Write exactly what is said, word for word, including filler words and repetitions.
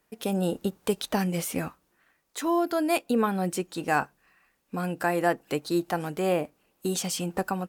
家に行ってきたんですよ。ちょうどね、今の時期が満開だって聞いたので、いい写真とかも